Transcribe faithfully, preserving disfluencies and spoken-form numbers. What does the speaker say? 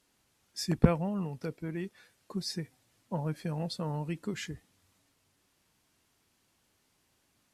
Ses parents l'ont appelé Cosset, en référence à Henri Cochet.